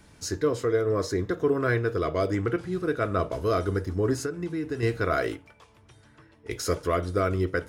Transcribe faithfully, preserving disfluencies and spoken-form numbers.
සිට ඔස්ට්‍රේලියානු වාසීන්ට කොරෝනා එන්නත ලබා දීමට පියවර ගන්නා බව අගමැති මොරිසන් නිවේදනය කරයි. එක්සත් රාජධානියේ පැතිරෙන